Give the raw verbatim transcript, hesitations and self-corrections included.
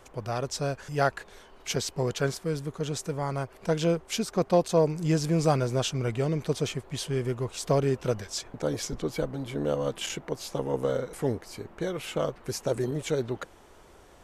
w gospodarce, jak przez społeczeństwo jest wykorzystywane. Także wszystko to, co jest związane z naszym regionem, to, co się wpisuje w jego historię i tradycję. Ta instytucja będzie miała trzy podstawowe funkcje. Pierwsza, wystawienniczo-edukacyjna.